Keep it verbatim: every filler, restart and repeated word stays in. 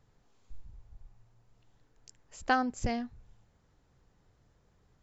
станция